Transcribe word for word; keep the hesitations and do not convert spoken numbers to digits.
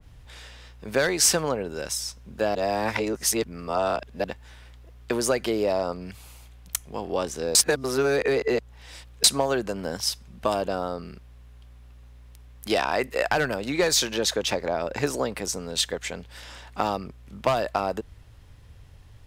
Very similar to this. That uh, you see it, uh, that it was like a um, what was it? It was it, it, smaller than this, but um, yeah, I I don't know. You guys should just go check it out. His link is in the description. Um, but uh, the